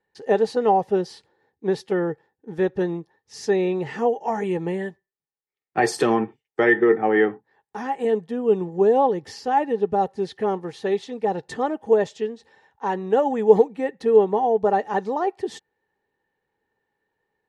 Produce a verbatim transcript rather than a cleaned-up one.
Edison office, Mister Vipin Singh. How are you, man? Hi, Stone. Very good. How are you? I am doing well. Excited about this conversation. Got a ton of questions. I know we won't get to them all, but I, I'd like to